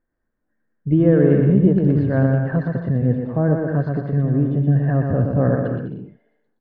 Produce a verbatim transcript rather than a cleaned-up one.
The area immediately surrounding Kuskatoon is part of Kuskatoon Regional Health Authority.